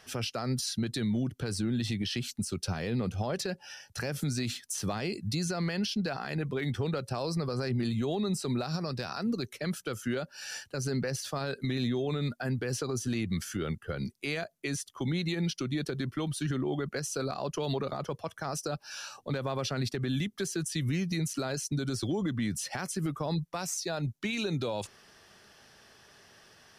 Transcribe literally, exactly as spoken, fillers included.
Verstand, mit dem Mut, persönliche Geschichten zu teilen. Und heute treffen sich zwei dieser Menschen. Der eine bringt Hunderttausende, was sage ich, Millionen zum Lachen und der andere kämpft dafür, dass im Bestfall Millionen ein besseres Leben führen können. Er ist Comedian, studierter Diplompsychologe, Bestseller-Autor, Moderator, Podcaster und er war wahrscheinlich der beliebteste Zivildienstleistende des Ruhrgebiets. Herzlich willkommen, Bastian Bielendorf.